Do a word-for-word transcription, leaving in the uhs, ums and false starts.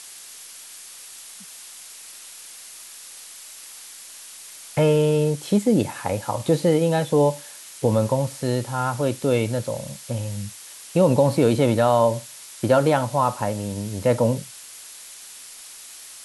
诶，其实也还好，就是应该说我们公司它会对那种，诶，因为我们公司有一些比较比较量化排名，你在公